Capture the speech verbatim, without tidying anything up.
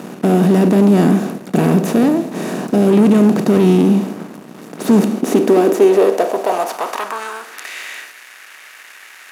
hľadania práce ľuďom, ktorí sú v situácii, že takú pomoc potrebujú.